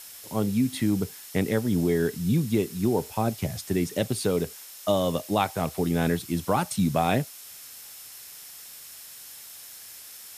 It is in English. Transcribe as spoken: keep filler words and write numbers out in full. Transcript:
on YouTube and everywhere you get your podcast. Today's episode of Locked On forty-niners is brought to you by